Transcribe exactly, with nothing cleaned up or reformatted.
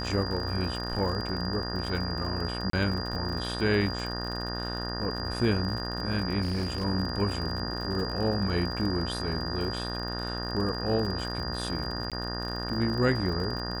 juggle his part and represent an honest man upon the stage, but within and in his own bosom, where all may do as they list, where all is concealed, to be regular,